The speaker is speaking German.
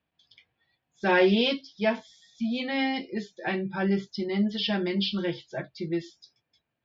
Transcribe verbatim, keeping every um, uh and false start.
Saed Yassine ist ein palästinensischer Menschenrechtsaktivist.